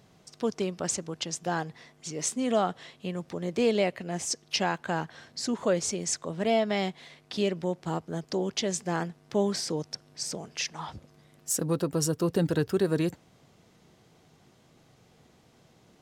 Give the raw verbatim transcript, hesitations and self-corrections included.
potem pa se bo čez dan zjasnilo in v ponedeljek nas čaka suho jesensko vreme, kjer bo pa na to čez dan povsod sončno. Se bodo pa zato temperature verjetno